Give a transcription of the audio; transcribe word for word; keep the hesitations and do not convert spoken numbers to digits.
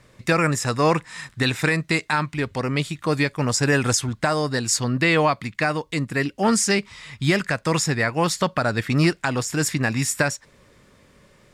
El comité organizador del Frente Amplio por México dio a conocer el resultado del sondeo aplicado entre el once y el catorce de agosto para definir a los tres finalistas